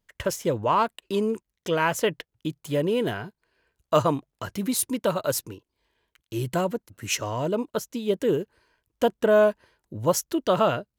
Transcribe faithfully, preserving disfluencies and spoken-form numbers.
काष्ठस्य वाक् in closet इत्यनेन अहम् अतिविस्मितः अस्मि, एतावत् विशालम् अस्ति यत् तत्र वस्तुतः